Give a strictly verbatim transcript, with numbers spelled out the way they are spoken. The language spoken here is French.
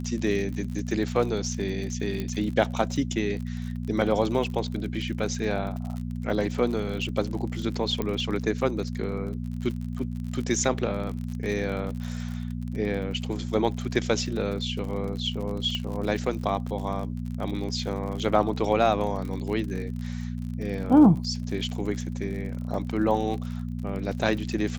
Des des des téléphones, c'est c'est c'est hyper pratique et et malheureusement, je pense que depuis que je suis passé à à l'iPhone, heu, je passe beaucoup plus de temps sur le sur le téléphone parce que tout tout tout est simple, heu et heu et heu, je trouve vraiment tout est facile, heu, sur, heu, sur, sur l'iPhone par rapport à à mon ancien j'avais un Motorola avant, un Android et et heu, Ah! c'était je trouvais que c'était un peu lent, heu, la taille du téléphone